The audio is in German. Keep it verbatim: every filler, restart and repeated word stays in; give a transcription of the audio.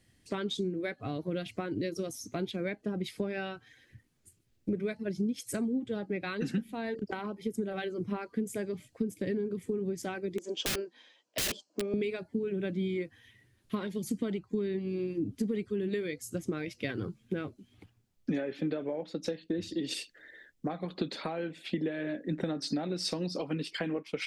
spanischen Rap auch oder Span ja, sowas spanischer Rap. Da habe ich vorher mit Rap hatte ich nichts am Hut, da hat mir gar nicht mhm. gefallen. Da habe ich jetzt mittlerweile so ein paar Künstler, KünstlerInnen gefunden, wo ich sage, die sind schon echt mega cool oder die haben einfach super die coolen, super die coole Lyrics. Das mag ich gerne. Ja, ja, ich finde aber auch tatsächlich, ich mag auch total viele internationale Songs, auch wenn ich kein Wort verstehe.